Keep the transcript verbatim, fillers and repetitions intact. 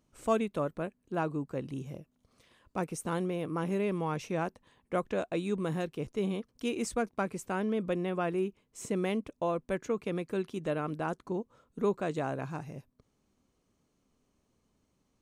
फौरी तौर पर लागू कर ली है। पाकिस्तान में माहिर मुआशियात डॉक्टर अयूब महर कहते हैं कि इस वक्त पाकिस्तान में बनने वाली सीमेंट और पेट्रोकेमिकल की दरामदात को रोका जा रहा है।